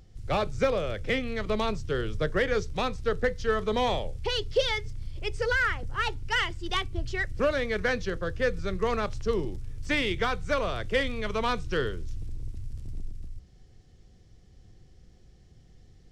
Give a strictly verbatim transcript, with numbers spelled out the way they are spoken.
Godzilla, King of the Monsters, the greatest monster picture of them all. Hey, kids, it's alive. I've got to see that picture. Thrilling adventure for kids and grown-ups, too. See Godzilla, King of the Monsters.